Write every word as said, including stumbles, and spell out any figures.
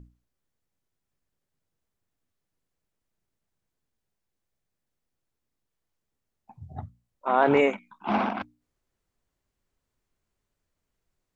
हाँ नहीं।